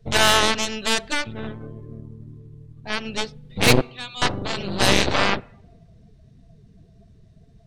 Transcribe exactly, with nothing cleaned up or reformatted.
down in the gutter, and this pig came up and lay there.